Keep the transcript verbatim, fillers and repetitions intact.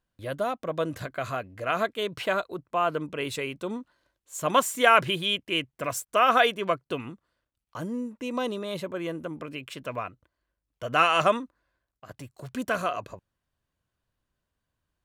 यदा प्रबन्धकः ग्राहकेभ्यः उत्पादं प्रेषयितुं समस्याभिः ते त्रस्ताः इति वक्तुम् अन्तिमनिमेषपर्यन्तं प्रतीक्षितवान् तदा अहम् अतिकुपितः अभवम्।